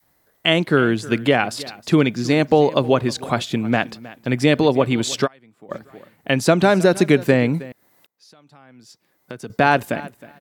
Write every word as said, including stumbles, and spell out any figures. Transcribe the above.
anchors the guest to an example of what his question meant, an example of what he was striving for. And sometimes that's a good thing. Sometimes that's a bad thing.